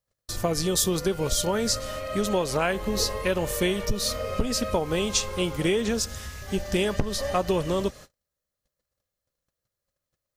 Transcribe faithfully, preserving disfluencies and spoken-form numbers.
faziam suas devoções e os mosaicos eram feitos principalmente em igrejas e templos, adornando